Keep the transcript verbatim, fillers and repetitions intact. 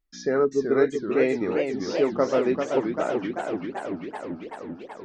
Cena do Grande Canyon, seu cavalete focado.